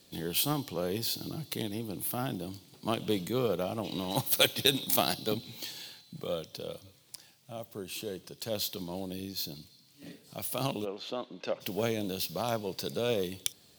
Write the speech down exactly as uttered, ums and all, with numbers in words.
here someplace, and I can't even find them. Might be good. I don't know if I didn't find them. But uh, I appreciate the testimonies. And I found a little something tucked away in this Bible today